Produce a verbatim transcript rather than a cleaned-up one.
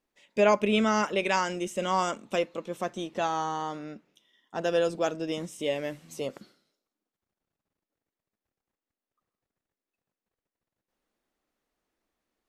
Però prima le grandi, se no fai proprio fatica mm, ad avere lo sguardo d'insieme, sì.